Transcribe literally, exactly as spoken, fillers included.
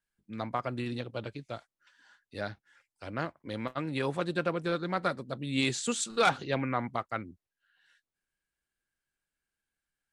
menampakkan dirinya kepada kita. Ya, karena memang Yehova tidak dapat dilihat oleh mata, tetapi Yesuslah yang menampakkan